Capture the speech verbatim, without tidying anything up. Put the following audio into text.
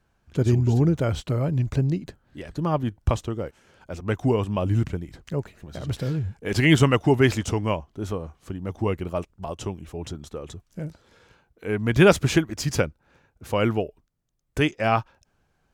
Så det er en måne, der er større end en planet? Ja, det har vi et par stykker af. Altså, Merkur er også en meget lille planet. Okay, kan man sige. Ja, men stadig. Æ, til gengæld så er Merkur væsentligt tungere. Det er så, fordi Merkur er generelt meget tung i forhold til den størrelse. Ja. Æ, men det, der er specielt ved Titan, for alvor, det er,